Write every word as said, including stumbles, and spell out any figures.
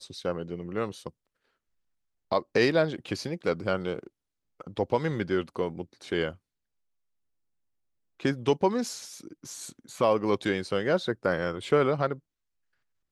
sosyal medyanın, biliyor musun? Abi eğlence kesinlikle, yani dopamin mi diyorduk o mutlu şeye? Ki dopamin s- s- salgılatıyor insana gerçekten yani. Şöyle hani